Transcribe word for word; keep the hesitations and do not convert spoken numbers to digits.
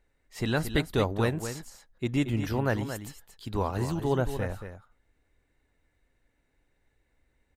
C'est l'inspecteur Wentz, aidé d'une journaliste, qui doit résoudre l'affaire.